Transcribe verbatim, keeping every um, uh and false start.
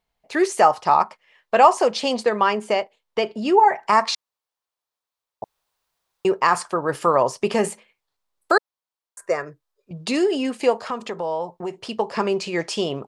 through self-talk, but also change their mindset that you are actually, you ask for referrals. Because first ask them, do you feel comfortable with people coming to your team?